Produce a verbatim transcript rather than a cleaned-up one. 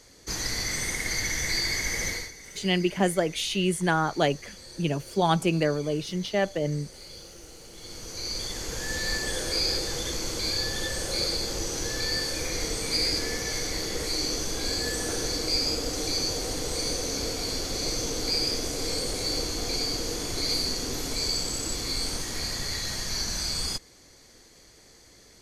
And because like she's not like, you know, flaunting their relationship and